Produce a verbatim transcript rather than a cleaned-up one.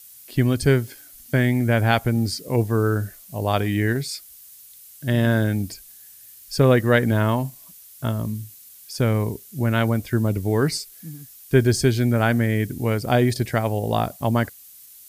cumulative thing that happens over a lot of years. And so like right now, um, so when I went through my divorce, mm-hmm. the decision that I made was I used to travel a lot. All my